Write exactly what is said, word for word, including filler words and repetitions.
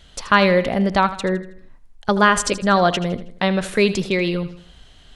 tired, and the doctor, a last acknowledgement. I am afraid to hear you.